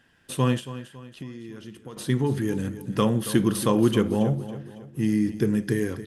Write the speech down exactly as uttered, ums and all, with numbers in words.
que a gente pode se envolver, né? Então, o seguro-saúde é bom e também ter